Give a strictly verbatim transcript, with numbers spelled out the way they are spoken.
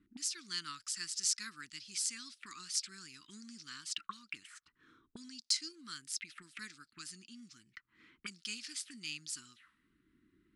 Mister Lennox has discovered that he sailed for Australia only last August, only two months before Frederick was in England, and gave us the names of